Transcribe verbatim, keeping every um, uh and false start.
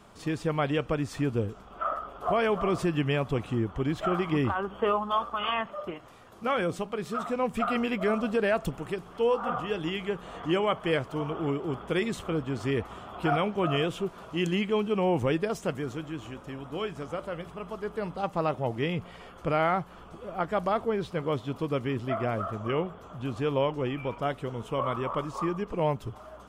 se esse é Maria Aparecida. Qual é o procedimento aqui? Por isso que eu liguei. Mas o senhor não conhece? Não, eu só preciso que não fiquem me ligando direto, porque todo dia liga e eu aperto o, o, o três para dizer que não conheço e ligam de novo. Aí desta vez eu digitei o dois exatamente para poder tentar falar com alguém, para acabar com esse negócio de toda vez ligar, entendeu? Dizer logo aí, botar que eu não sou a Maria Aparecida e pronto.